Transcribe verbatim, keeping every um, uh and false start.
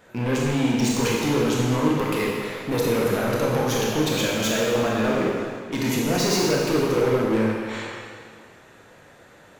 No es mi dispositivo, no es mi móvil, porque desde el ordenador tampoco se escucha, o sea, no se ha ido mal el audio. Y tú dices, no sé si fracturo, pero bueno, bien.